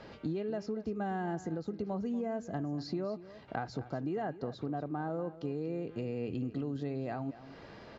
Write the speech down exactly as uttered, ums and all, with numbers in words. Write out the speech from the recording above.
Y en las últimas, en los últimos días anunció a sus candidatos, un armado que eh, incluye a un